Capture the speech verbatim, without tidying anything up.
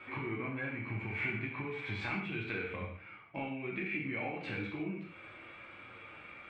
Det kunne jo godt være, at vi kunne få flyttet det kursus til Samsø i stedet for. Og det fik vi overtalt skolen.